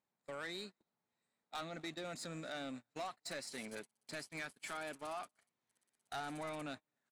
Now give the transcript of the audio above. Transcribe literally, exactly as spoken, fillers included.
three, I'm going to be doing some um, lock testing, the testing out the Triad lock. Um, we're on a